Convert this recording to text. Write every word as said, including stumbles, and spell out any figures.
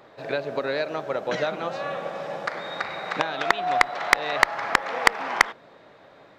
Gracias por vernos, por apoyarnos. Nada, lo mismo. Eh...